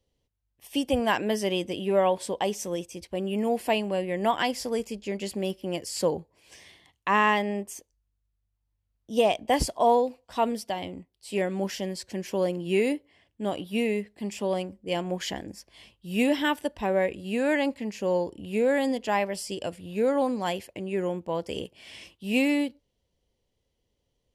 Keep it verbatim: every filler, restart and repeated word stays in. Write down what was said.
feeding that misery that you are also isolated, when you know fine well you're not isolated, you're just making it so. And yeah, this all comes down to your emotions controlling you, not you controlling the emotions. You have the power, you're in control, you're in the driver's seat of your own life and your own body. You